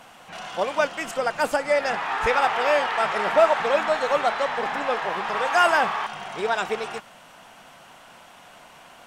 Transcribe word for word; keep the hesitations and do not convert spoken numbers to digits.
Olunga el pitch con la casa llena. Se van a poner en el juego, pero hoy no llegó el batón oportuno al conjunto de Bengala. Iban a finiquitar.